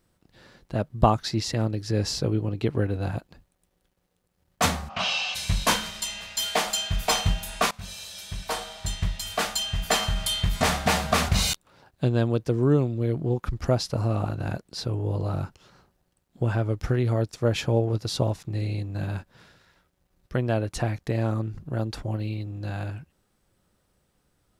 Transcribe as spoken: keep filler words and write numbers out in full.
that boxy sound exists, so we want to get rid of that. And then with the room, we, we'll compress the hell out of that. So we'll uh, we'll have a pretty hard threshold with a softening, and uh, bring that attack down around twenty, and uh,